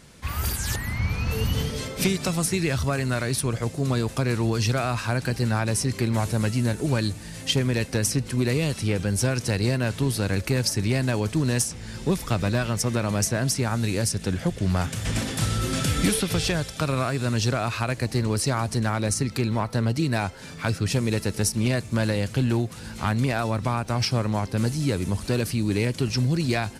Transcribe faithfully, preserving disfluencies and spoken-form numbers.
في تفاصيل أخبارنا، رئيس الحكومة يقرر إجراء حركة على سلك المعتمدين الأول شملت ست ولايات هي بنزار، تريانا، توزر، الكاف، سليانة وتونس، وفق بلاغ صدر مساء أمس عن رئاسة الحكومة. يوسف الشاهد قرر أيضا إجراء حركة واسعة على سلك المعتمدين، حيث شملت التسميات ما لا يقل عن مئة وأربعة عشر معتمدية بمختلف ولايات الجمهورية